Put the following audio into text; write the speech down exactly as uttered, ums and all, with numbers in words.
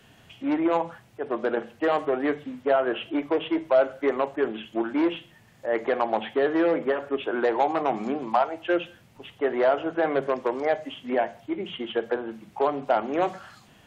Και τον τελευταίο, το δύο χιλιάδες είκοσι, υπάρχει ενώπιον της Βουλής ε, και νομοσχέδιο για τους λεγόμενους min managers που σχεδιάζεται με τον τομέα της διαχείρισης επενδυτικών ταμείων,